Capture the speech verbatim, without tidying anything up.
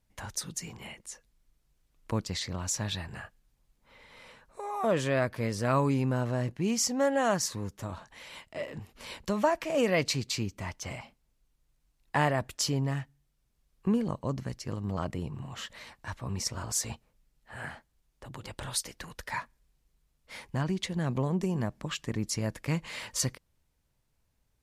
To cudzinec. Potešila sa žena. O, že aké zaujímavé písmená sú to. E, to v akej reči čítate? Arabčina, milo odvetil mladý muž a pomyslel si, ha, to bude prostitútka. Nalíčená blondína po štyridsiatke sa